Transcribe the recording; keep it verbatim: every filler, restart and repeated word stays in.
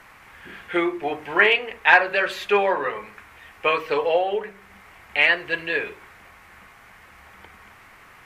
who will bring out of their storeroom both the old and the new.